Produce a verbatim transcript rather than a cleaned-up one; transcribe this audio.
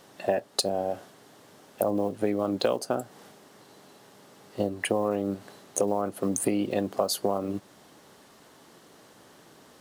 at uh, L zero V one delta and drawing the line from V n plus one